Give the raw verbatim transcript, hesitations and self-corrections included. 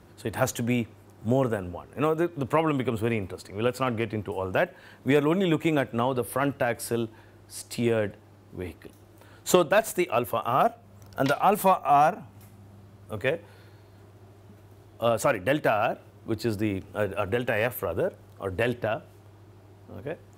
So it has to be more than one. You know, the, the problem becomes very interesting. Well, let's not get into all that. We are only looking at now the front axle steered vehicle. So that's the Alpha R, and the Alpha R, okay, uh, sorry, Delta R, which is the uh, uh, Delta F rather, or Delta, okay,